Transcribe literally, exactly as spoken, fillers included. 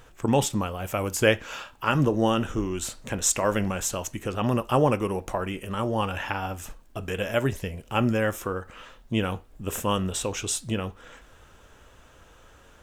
for most of my life, I would say, I'm the one who's kind of starving myself because I'm gonna I want to go to a party and I want to have a bit of everything. I'm there for, you know, the fun, the social, you know,